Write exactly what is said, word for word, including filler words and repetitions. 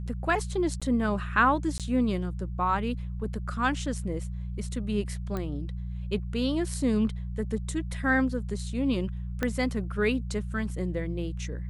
The question is to know how this union of the body with the consciousness is to be explained, it being assumed that the two terms of this union present a great difference in their nature.